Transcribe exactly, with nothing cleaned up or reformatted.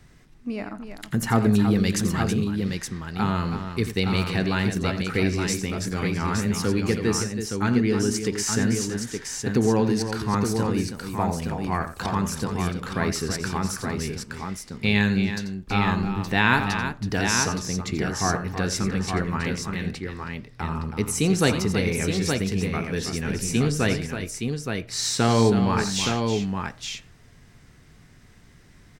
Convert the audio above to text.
Yeah, yeah. That's how the media makes money. How the media makes money. Um, if they make headlines about the craziest things going on, and so we get this unrealistic sense that the world is constantly falling apart, constantly in crisis, constantly, and um, that does something to your heart. It does something to your mind, and to your mind. Um, it seems like today. I was just thinking about this. You know, it seems like it seems like so much, so much.